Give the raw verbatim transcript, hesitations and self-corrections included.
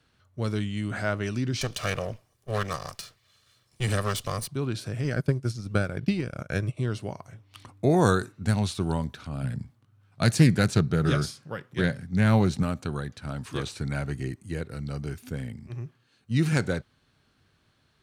whether you have a leadership title or not. You have a responsibility to say, hey, I think this is a bad idea, and here's why. Or now's the wrong time. I'd say that's a better... Yes, right. Yeah. Now is not the right time for yes. us to navigate yet another thing. Mm-hmm. You've had that